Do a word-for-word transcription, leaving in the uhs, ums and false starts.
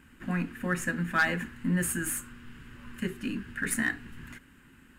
zero point four seven five, and this is fifty percent.